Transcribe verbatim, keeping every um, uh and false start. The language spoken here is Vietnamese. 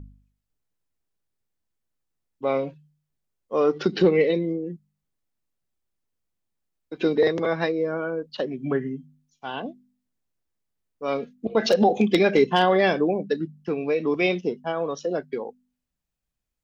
Vâng, ờ, thực thường thì em thực thường thì em ờ, hay ờ, chạy một mình sáng. Vâng, nhưng mà chạy bộ không tính là thể thao nha, đúng không? Tại vì thường với đối với em thể thao nó sẽ là kiểu